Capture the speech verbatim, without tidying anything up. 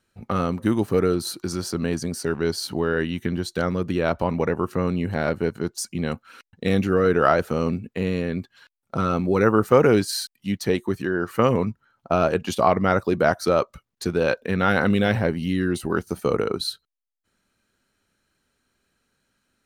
Um, Google Photos is this amazing service where you can just download the app on whatever phone you have, if it's, you know, Android or iPhone, and um, whatever photos you take with your phone, uh, it just automatically backs up to that. And I, I mean, I have years worth of photos.